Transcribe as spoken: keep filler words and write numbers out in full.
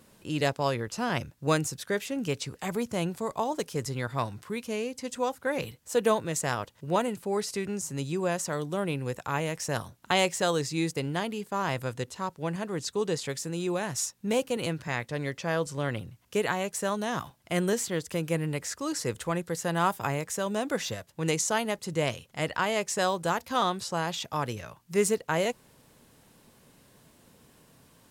eat up all your time. One subscription gets you everything for all the kids in your home, pre-K to twelfth grade. So don't miss out. One in four students in the U S are learning with I X L. I X L is used in ninety-five of the top one hundred school districts in the U S. Make an impact on your child's learning. Get I X L now. And listeners can get an exclusive twenty percent off I X L membership when they sign up today at I X L dot com slash audio. Visit I X L.